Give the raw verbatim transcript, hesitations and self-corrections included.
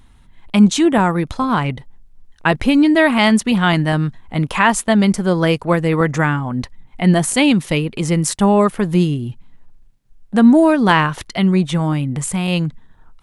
And Judah replied, I pinioned their hands behind them and cast them into the lake where they were drowned, and the same fate is in store for thee. The Moor laughed and rejoined, saying,